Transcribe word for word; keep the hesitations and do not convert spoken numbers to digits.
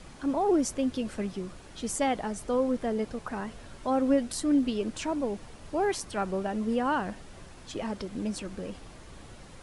I'm always thinking for you, she said as though with a little cry, or we'd soon be in trouble, worse trouble than we are, she added miserably.